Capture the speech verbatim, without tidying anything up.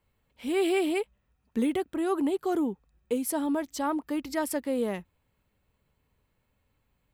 हे हे हे, ब्लेडक प्रयोग नहि करू। एहिसँ हमर चाम कटि जा सकैए।